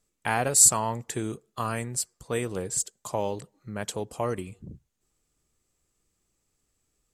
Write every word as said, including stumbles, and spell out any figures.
Add a song to Ein's playlist called Metal Party.